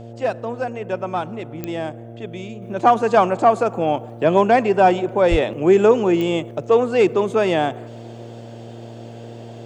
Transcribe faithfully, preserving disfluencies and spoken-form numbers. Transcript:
ကျပ်သုံးဆယ့်နှစ်ဒသမနှစ်ဘီလီယံဖြစ်ပြီး၂၀၁၆ ၂၀၁၇ရန်ကုန်တိုင်းဒေသကြီးအဖွဲ့ရဲ့ငွေလုံးငွေရင်းအသုံးစရိတ်သုံးစွဲရန်